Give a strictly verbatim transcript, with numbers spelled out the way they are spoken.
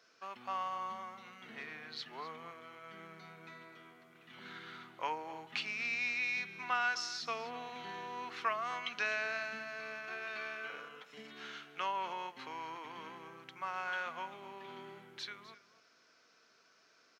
upon his word. Oh, keep my soul from death, nor put my hope to